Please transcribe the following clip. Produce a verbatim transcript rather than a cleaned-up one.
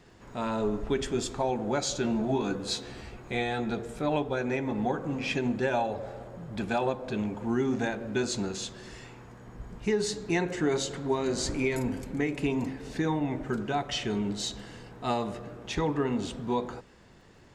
uh, which was called Weston Woods. And a fellow by the name of Morton Schindel developed and grew that business. His interest was in making film productions of children's book.